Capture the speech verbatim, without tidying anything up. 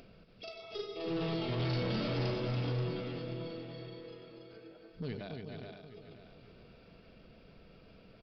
Look at that. Look at that.